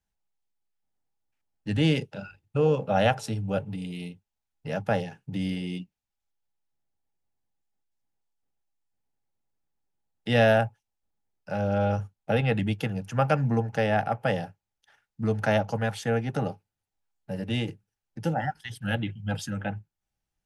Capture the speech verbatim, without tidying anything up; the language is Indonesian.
Jadi eh, itu layak sih buat di di apa ya? Di ya eh, paling ya dibikin gitu. Cuma kan belum kayak apa ya? Belum kayak komersil gitu loh. Nah, jadi itu layak sih sebenarnya dikomersilkan.